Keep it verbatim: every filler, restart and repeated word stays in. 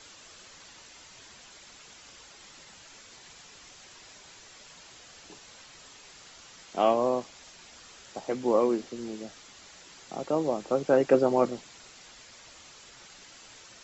اه، بحبه قوي الفيلم ده. اه طبعا اتفرجت عليه كذا مرة.